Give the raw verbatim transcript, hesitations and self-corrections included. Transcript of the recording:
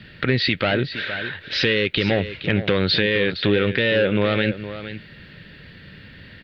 principal se quemó, entonces tuvieron que nuevamente